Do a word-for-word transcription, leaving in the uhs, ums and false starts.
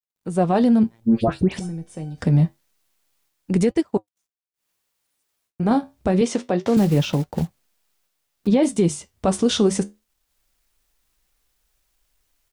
заваленном бесчисленными ценниками. «Где ты ходишь?» Она, повесив пальто на вешалку. «Я здесь», — послышалось из